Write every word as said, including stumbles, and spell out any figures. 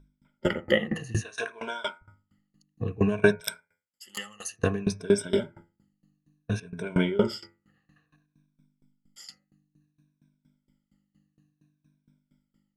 De repente, si se hace alguna, alguna reta, se llevan así también ustedes allá, así entre amigos.